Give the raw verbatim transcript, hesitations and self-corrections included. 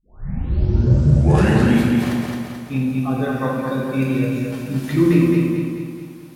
in other tropical areas, including